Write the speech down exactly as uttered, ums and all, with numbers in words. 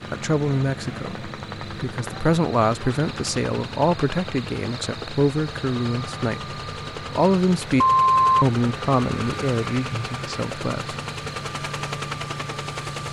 Got trouble in New Mexico, because the present laws prevent the sale of all protected game except plover, curlew, and snipe, all of them species common in the arid regions of the Southwest.